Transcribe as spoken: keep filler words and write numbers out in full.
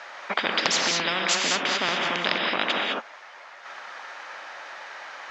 rocket has been launched not far from the equator.